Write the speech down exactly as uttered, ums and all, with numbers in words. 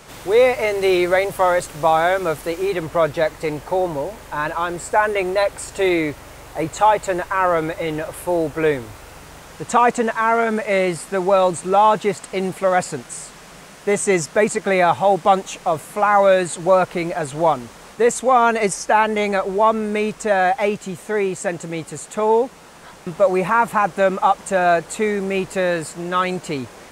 We're in the rainforest biome of the Eden Project in Cornwall, and I'm standing next to a Titan arum in full bloom. The Titan arum is the world's largest inflorescence. This is basically a whole bunch of flowers working as one. This one is standing at one meter eighty-three centimeters tall, but we have had them up to two meters ninety.